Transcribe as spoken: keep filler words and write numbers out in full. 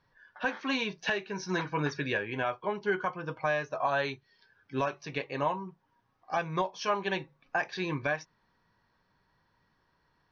Hopefully you've taken something from this video. You know, I've gone through a couple of the players that I like to get in on. I'm not sure I'm going to actually invest